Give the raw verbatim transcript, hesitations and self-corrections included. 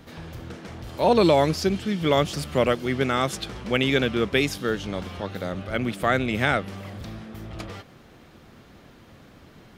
All along, since we've launched this product, we've been asked, when are you going to do a bass version of the Pocket Amp? And we finally have.